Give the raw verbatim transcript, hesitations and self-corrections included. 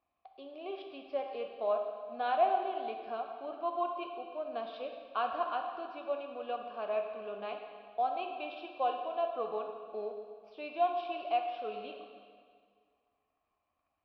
English teacher এর পর নারায়ণের লেখা পূর্ববর্তী উপন্যাসের আধা আত্মজীবনীমূলক ধারার তুলনায় অনেক বেশি কল্পনাপ্রবণ ও সৃজনশীল এক শৈলী।